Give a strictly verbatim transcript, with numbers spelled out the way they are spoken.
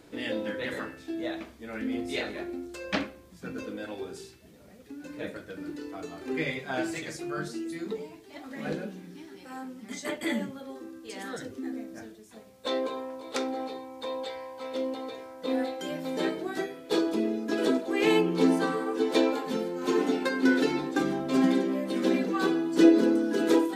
and they're Bigger. different. Yeah. You know what I mean? Yeah, so, yeah. Except that the middle is okay. different than the top. Okay, uh, take us to verse two. Um, should I play a little? Yeah. Just to, okay, yeah. so just like.